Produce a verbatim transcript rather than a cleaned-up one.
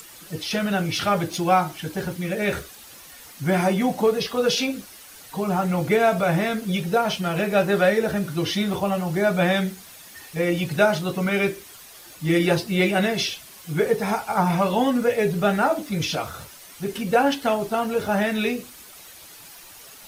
את שמן המשחה בצורה שתכף נראה איך. והיו קודש קודשים, כל הנוגע בהם יקדש, מהרגע הזה ואילך הם קדושים, וכל הנוגע בהם יקדש, זאת אומרת ייענש. ואת האהרון ואת בניו תמשך, וקידשת אותם לכהן לי.